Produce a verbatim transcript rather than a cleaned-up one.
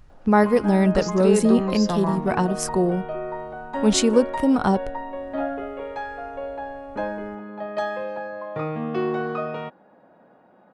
Margaret learned that Rosie and Katie were out of school. When she looked them up,